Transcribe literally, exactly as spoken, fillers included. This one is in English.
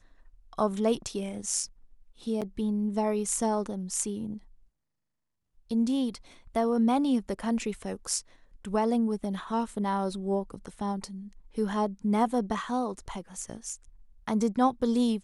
Of late years, he had been very seldom seen. Indeed, there were many of the country folks, dwelling within half an hour's walk of the fountain, who had never beheld Pegasus, and did not believe